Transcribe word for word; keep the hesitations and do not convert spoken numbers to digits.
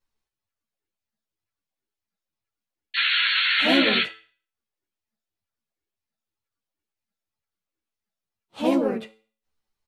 Hayward. Hayward.